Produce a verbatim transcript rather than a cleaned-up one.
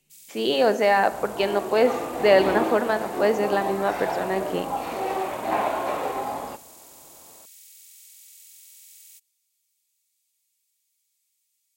Sí, o sea, porque no puedes, de alguna forma no puedes ser la misma persona que...